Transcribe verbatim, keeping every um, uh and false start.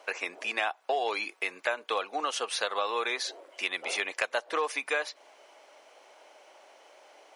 Argentina hoy, en tanto algunos observadores tienen visiones catastróficas